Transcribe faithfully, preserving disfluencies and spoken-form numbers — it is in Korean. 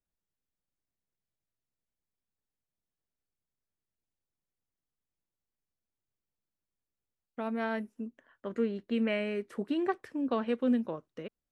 그러면 너도 이 김에 조깅 같은 거 해보는 거 어때?